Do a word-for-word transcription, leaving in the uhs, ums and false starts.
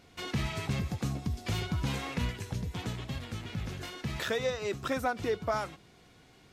Créé et présenté par